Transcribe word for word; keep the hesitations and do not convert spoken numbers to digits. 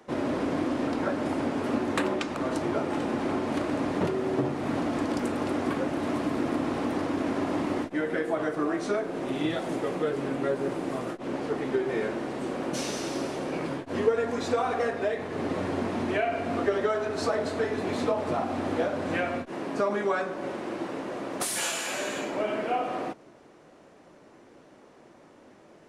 You okay if I go for a reset? Yeah, we've got President and Resident. It's looking good here. You ready if we start again, Nick? Yeah. We're going to go into the same speed as we stopped at. Yeah? Yeah. Tell me when. When?